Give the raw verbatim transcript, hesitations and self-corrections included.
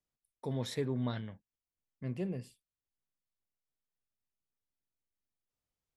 como ser humano. ¿Me entiendes?